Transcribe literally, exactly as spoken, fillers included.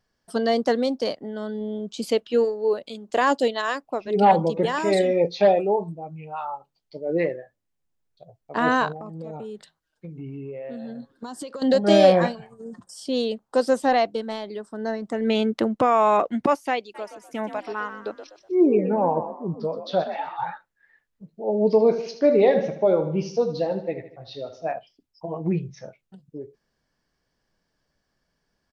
Fondamentalmente non ci sei più entrato in acqua Sì, perché no, non ma ti piace? perché c'è l'onda mi ha fatto cadere. Cioè, attraverso Ah, ho un'onda, capito. quindi è Mh-mh. Ma secondo te, a come mhmm, sì, cosa sarebbe meglio fondamentalmente? Un po' un po' sai di cosa stiamo parlando. sì, no, appunto, cioè, ho avuto questa esperienza e poi ho visto gente che faceva surf, come windsurf.